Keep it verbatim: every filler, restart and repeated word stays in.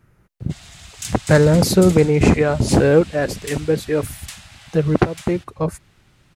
Palazzo Venezia served as the embassy of the Republic of